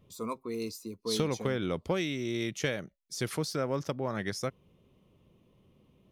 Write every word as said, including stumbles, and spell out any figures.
sono questi e poi Solo cioè, quello. Poi, cioè, se fosse la volta buona che sta